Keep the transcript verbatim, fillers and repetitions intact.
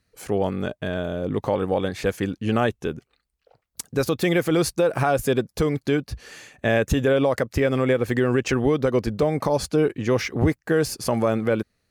från eh, lokalrivalen Sheffield United. Desto tyngre förluster, här ser det tungt ut. Eh, tidigare lagkaptenen och ledarfiguren Richard Wood har gått till Doncaster. Josh Wickers, som var en väldigt